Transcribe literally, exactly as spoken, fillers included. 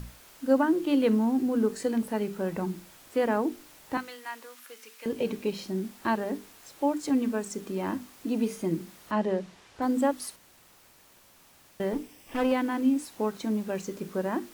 गोबां गेलेमु मुलुगसोलोंसालिफोर दं, जेराव तामिलनाडु फिजिकेल एडुकेशन आरो स्पर्ट्स इउनिभार्सिटिया गिबिसिन आरो पान्जाब आरो हारियानानि स्पर्ट्स इउनिभार्सिटिफोरा